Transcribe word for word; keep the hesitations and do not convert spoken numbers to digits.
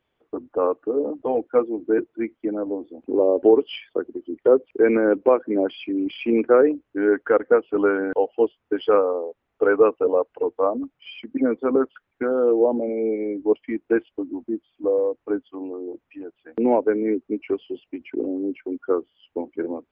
dată două cazuri de trichineloză. La porci sacrificați, în Bahnea și Șincai, carcasele au fost deja predate la Protan și bineînțeles că oamenii vor fi despăgubiți la prețul pieței. Nu avem nimic, nicio suspiciune, niciun caz confirmat.